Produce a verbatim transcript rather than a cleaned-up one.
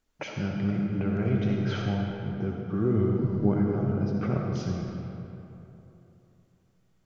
Unfortunately, the ratings for "The Brew" were not as promising.